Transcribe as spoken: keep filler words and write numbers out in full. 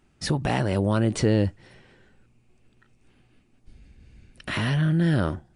so badly. I wanted to, I don't know.